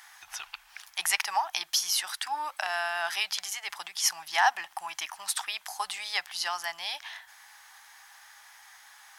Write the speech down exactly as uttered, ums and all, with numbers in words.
Exactement, et puis surtout euh, réutiliser des produits qui sont viables, qui ont été construits, produits il y a plusieurs années.